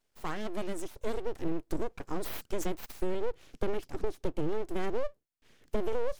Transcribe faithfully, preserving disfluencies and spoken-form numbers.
Feuerwehrler sich irgendeinem Druck ausgesetzt fühlen, der möchte auch nicht gegängelt werden, der will nicht